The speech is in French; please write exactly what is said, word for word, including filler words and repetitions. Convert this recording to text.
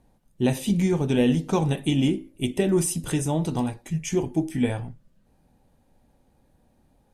La figure de la licorne ailée est elle aussi présente dans la culture populaire.